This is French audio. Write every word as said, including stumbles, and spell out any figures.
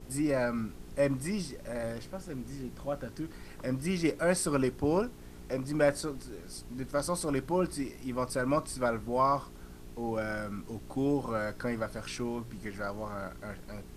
dit, euh, elle me dit, euh, je pense qu'elle me dit j'ai trois tatous. Elle me dit j'ai un sur l'épaule. Elle me dit, mais sur, de toute façon, sur l'épaule, éventuellement, tu vas le voir au, euh, au cours euh, quand il va faire chaud, puis que je vais avoir un, un, un